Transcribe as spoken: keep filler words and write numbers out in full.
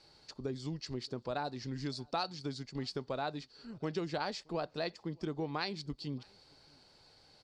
das últimas temporadas, nos resultados das últimas temporadas, onde eu já acho que o Atlético entregou mais do que